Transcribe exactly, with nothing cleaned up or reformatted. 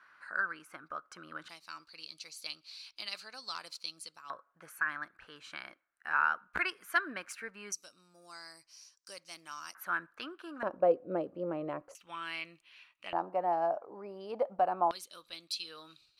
her recent book to me, which I found pretty interesting. And I've heard a lot of things about The Silent Patient. Uh, pretty some mixed reviews, but more good than not. So I'm thinking that might, might be my next one that I'm going to read, but I'm always open to